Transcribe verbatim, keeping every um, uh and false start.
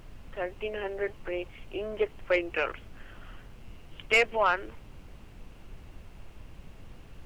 thirteen hundred page inkjet printers. Step one.